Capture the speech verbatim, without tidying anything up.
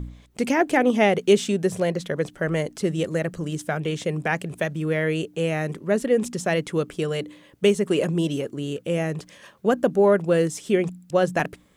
DeKalb County had issued this land disturbance permit to the Atlanta Police Foundation back in February, and residents decided to appeal it basically immediately. And what the board was hearing was that